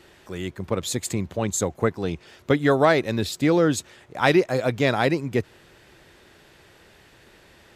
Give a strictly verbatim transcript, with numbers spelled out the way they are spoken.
You can put up sixteen points so quickly. But you're right, and the Steelers, I did, again, I didn't get